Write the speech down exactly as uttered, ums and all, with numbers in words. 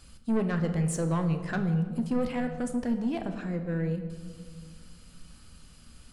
You would not have been so long in coming if you had had a pleasant idea of Highbury.